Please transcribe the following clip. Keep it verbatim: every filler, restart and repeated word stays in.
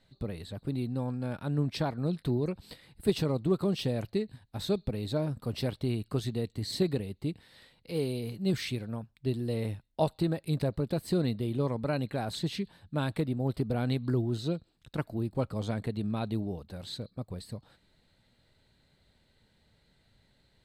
sorpresa, quindi non annunciarono il tour, fecero due concerti a sorpresa, concerti cosiddetti segreti, e ne uscirono delle ottime interpretazioni dei loro brani classici, ma anche di molti brani blues, tra cui qualcosa anche di Muddy Waters, ma questo